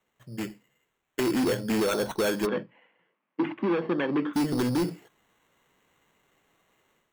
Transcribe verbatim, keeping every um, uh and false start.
B ए E F B वाला square जो है, इसकी वजह से मैग्नेटिक फील्ड विल बी